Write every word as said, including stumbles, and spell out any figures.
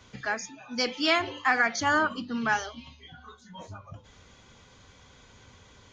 De pie, agachado y tumbado.